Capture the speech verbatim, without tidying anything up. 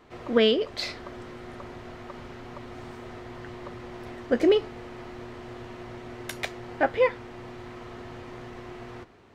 Wait. Look at me. Up here.